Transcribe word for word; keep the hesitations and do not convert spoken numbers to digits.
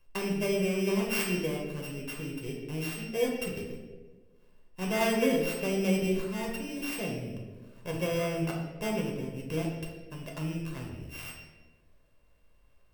and they will naturally therefore be treated as they ought to be. And by this they may be heartily ashamed of their own belly neglect and unkindness.